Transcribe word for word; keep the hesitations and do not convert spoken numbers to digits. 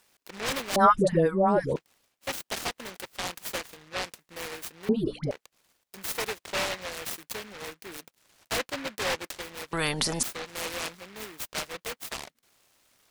The morning after her arrival, Hester, happening to find herself in want of Mary's immediate, instead of calling her as she generally did, opened the door between their rooms and saw Mary on her knees by her bedside.